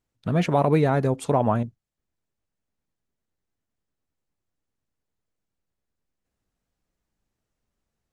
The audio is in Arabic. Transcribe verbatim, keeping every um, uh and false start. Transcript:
انا ماشي بعربيه عادي او بسرعه معينه.